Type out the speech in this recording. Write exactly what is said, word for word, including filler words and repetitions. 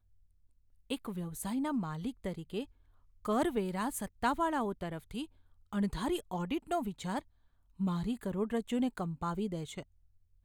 એક વ્યવસાયના માલિક તરીકે, કરવેરા સત્તાવાળાઓ તરફથી અણધારી ઓડિટનો વિચાર મારી કરોડરજ્જુને કંપાવી દે છે.